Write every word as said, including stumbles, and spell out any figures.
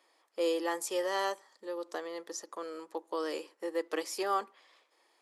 eh, la ansiedad, luego también empecé con un poco de, de depresión